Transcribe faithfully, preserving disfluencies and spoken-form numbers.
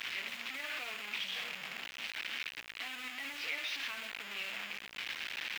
Weer komen. Um, en als eerste gaan we proberen